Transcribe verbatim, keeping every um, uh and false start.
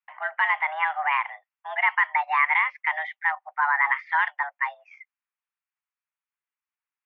La culpa la tenia el govern, un grapat de lladres que no es preocupava de la sort del país.